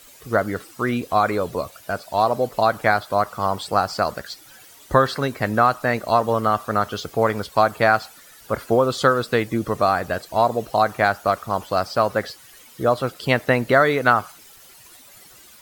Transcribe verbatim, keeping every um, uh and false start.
to grab your free audiobook. That's audiblepodcast.com slash Celtics. Personally, cannot thank Audible enough for not just supporting this podcast, but for the service they do provide. That's audiblepodcast.com slash Celtics. We also can't thank Gary enough